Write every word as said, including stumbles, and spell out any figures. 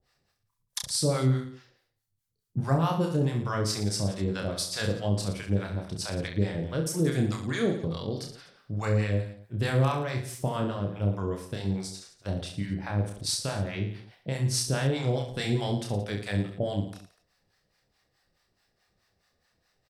So rather than embracing this idea that I've said it once, I should never have to say it again, let's live in the real world where there are a finite number of things that you have to say, and staying on theme, on topic, and on